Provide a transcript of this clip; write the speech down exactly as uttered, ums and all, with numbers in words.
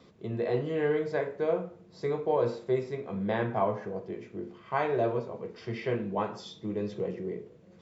In the engineering sector, Singapore is facing a manpower shortage with high levels of attrition once students graduate